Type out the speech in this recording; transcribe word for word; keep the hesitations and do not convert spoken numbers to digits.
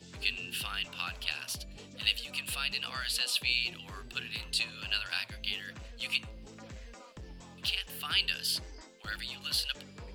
you can find podcasts. And if you can find an R S S feed or put it into another aggregator, you can you can't find us wherever you listen to